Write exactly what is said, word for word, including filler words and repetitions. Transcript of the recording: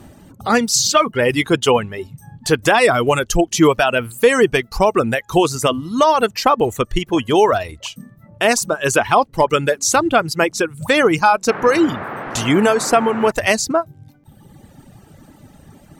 I'm so glad you could join me. Today I want to talk to you about a very big problem that causes a lot of trouble for people your age. Asthma is a health problem that sometimes makes it very hard to breathe. Do you know someone with asthma?